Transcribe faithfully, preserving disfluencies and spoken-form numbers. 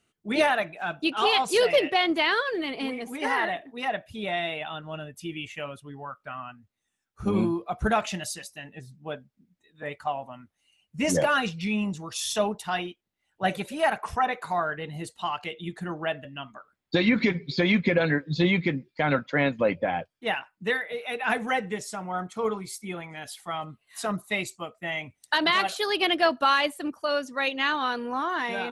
We had a, a you can't you can it. bend down and, and we, we had a we had a P A on one of the T V shows we worked on, who mm-hmm. a production assistant is what they call them. This yeah. guy's jeans were so tight, like if he had a credit card in his pocket, you could have read the number. So you could so you could under so you could kind of translate that. Yeah, there. And I read this somewhere. I'm totally stealing this from some Facebook thing. I'm but, actually gonna go buy some clothes right now online. Yeah.